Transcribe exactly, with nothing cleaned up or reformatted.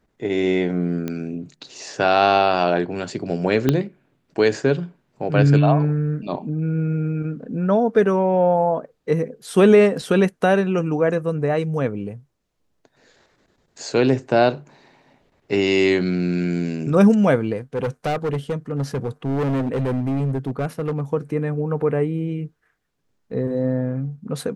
Em, quizá alguno así como mueble, puede ser, como para ese lado. Mm, No. mm, no, pero eh, suele, suele estar en los lugares donde hay mueble. Suele estar. em, No es un mueble, pero está, por ejemplo, no sé, pues tú en el, en el living de tu casa a lo mejor tienes uno por ahí, eh, no sé,